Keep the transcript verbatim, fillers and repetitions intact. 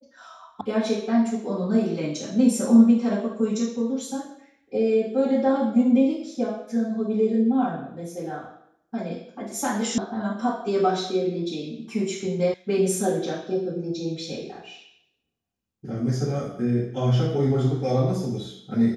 Gerçekten çok onunla ilgileneceğim. Neyse, onu bir tarafa koyacak olursak, eee, böyle daha gündelik yaptığın hobilerin var mı? Mesela, hani, hadi sen de şuna hemen pat diye başlayabileceğim, iki üç günde beni saracak, yapabileceğim şeyler. Ya, mesela, eee, ahşap oymacılıkla aran nasıldır? Hani